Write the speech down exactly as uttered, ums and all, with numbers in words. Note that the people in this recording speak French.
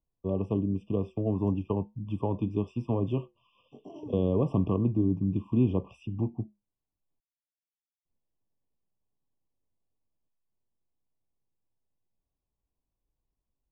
à la salle de musculation en faisant différents, différents exercices, on va dire. Euh, ouais, ça me permet de, de me défouler, j'apprécie beaucoup.